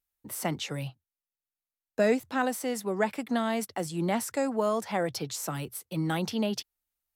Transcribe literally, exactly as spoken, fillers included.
century. Both palaces were recognized as UNESCO World Heritage Sites in nineteen eighty.